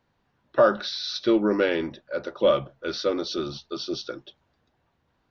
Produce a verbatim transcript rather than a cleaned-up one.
Parks still remained at the club as Souness's assistant.